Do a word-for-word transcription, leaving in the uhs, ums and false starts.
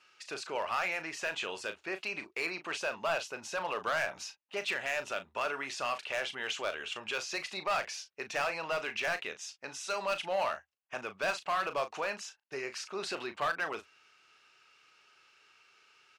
To score high-end essentials at fifty to eighty percent less than similar brands. Get your hands on buttery soft cashmere sweaters from just sixty bucks, Italian leather jackets, and so much more. And the best part about Quince, they exclusively partner with